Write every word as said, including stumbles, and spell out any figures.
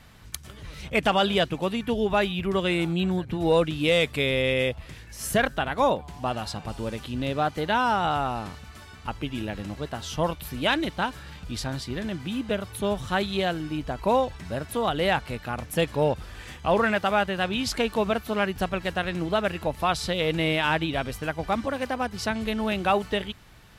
Eta baliatuko ditugu bai hirurogei minutu horiek e, zertarako, bada zapatuarekin batera apirilaren hogeita zortzian eta izan ziren bi bertso jaialditako bertso aleak ekartzeko. Aurren eta bat eta Bizkaiko bertsolari txapelketaren udaberriko faseen arira bestelako kanporaketa bat izan genuen gautegi